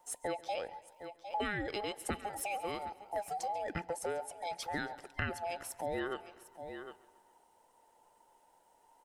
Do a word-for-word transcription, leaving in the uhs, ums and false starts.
Spooky, spooky. In its second season, listen to new episodes each week as we explore.